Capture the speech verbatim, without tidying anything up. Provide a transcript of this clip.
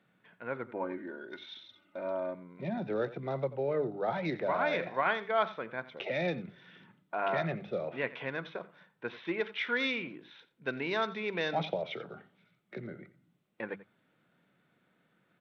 Another boy of yours. Um, yeah, directed by my boy Ryan. Ryan, Ryan Gosling, that's right. Ken. Uh, Ken himself. Yeah, Ken himself. The Sea of Trees. The Neon Demon. Watch Lost River. Good movie. And the